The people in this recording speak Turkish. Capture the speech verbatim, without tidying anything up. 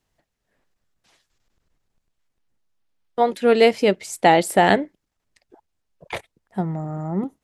Ctrl F yap istersen. Tamam.